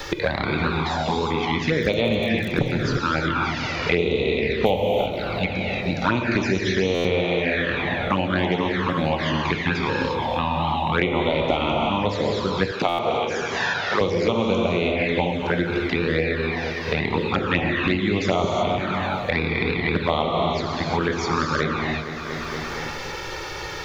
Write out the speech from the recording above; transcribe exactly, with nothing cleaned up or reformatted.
storici, sia italiani che internazionali, e pop, anche se c'è nome che non conosci, che ne so, no, Rino Gaetano, non lo so, sul dettato, però ci sono delle incontri perché eh, almeno che io sappia eh, le valgono di collezione